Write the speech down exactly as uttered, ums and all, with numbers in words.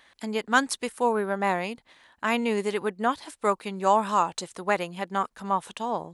and yet months before we were married I knew that it would not have broken your heart if the wedding had not come off at all.